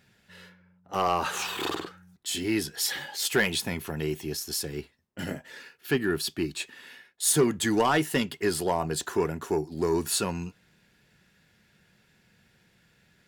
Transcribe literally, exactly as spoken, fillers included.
Ah, uh, Jesus. Strange thing for an atheist to say. Figure of speech. So do I think Islam is quote-unquote loathsome?